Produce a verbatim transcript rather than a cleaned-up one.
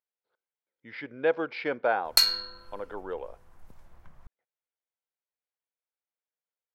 You should never chimp out on a gorilla.